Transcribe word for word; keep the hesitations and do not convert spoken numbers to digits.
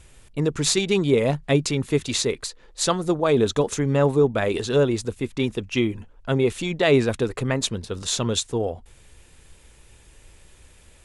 In the preceding year, eighteen fifty-six, some of the whalers got through Melville Bay as early as the fifteenth of June, only a few days after the commencement of the summer's thaw.